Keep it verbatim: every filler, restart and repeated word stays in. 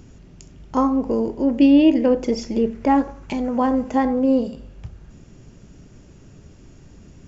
Ongol Ubi, Lotus Leaf Duck and Wonton Mee